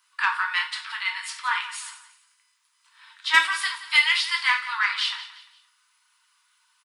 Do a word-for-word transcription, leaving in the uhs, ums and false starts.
government to put in its place. Jefferson finished the Declaration.